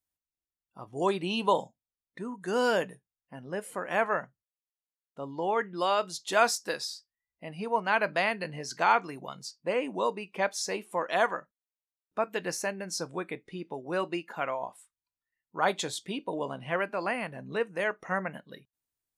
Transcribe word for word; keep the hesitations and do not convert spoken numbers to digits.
Avoid evil, do good, and live forever. The Lord loves justice, and He will not abandon His godly ones. They will be kept safe forever. But the descendants of wicked people will be cut off. Righteous people will inherit the land and live there permanently.